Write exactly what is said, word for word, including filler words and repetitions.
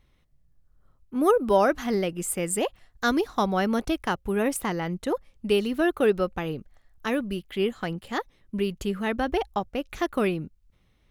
মোৰ বৰ ভাল লাগিছে যে আমি সময়মতে কাপোৰৰ চালানটো ডেলিভাৰ কৰিব পাৰিম আৰু বিক্ৰীৰ সংখ্যা বৃদ্ধি হোৱাৰ বাবে অপেক্ষা কৰিম।